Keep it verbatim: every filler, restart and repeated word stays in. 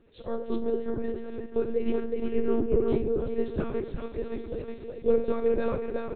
Are familiar with what they what they do, what they do, what they stop, stop, what I'm talking about.